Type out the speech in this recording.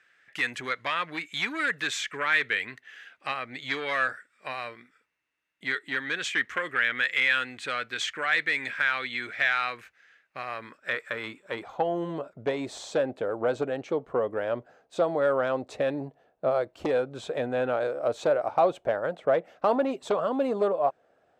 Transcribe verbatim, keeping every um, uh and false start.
into it, Bob. We, you were describing um, your um, your your ministry program and uh, describing how you have um, a, a, a home-based center, residential program, somewhere around ten uh, kids, and then a, a set of house parents, right? How many? So how many little? Uh,